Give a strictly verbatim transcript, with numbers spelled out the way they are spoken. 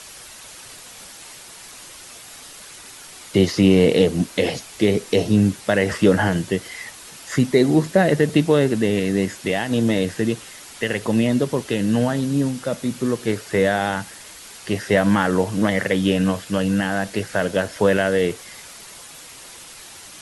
Sí, sí, es, es que es impresionante. Si te gusta este tipo de, de, de- de anime, de serie, te recomiendo porque no hay ni un capítulo que sea, que sea malo, no hay rellenos, no hay nada que salga fuera